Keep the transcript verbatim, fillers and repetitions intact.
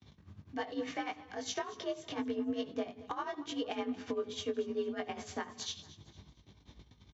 But in fact, a strong case can be made that all G M foods should be labeled as such.